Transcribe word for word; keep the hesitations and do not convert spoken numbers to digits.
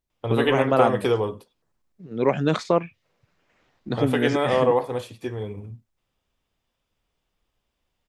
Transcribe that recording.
انا فاكر ونروح انها بتعمل الملعب، كده برضه. نروح نخسر، انا نقوم فاكر ان نازل. انا اه روحت ماشي كتير من